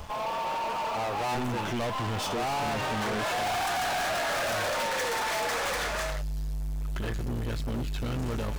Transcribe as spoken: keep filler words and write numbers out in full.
Ah, Wahnsinn. Unglaublicher Stoß. Vielleicht wird man mich erstmal nicht hören, weil der auf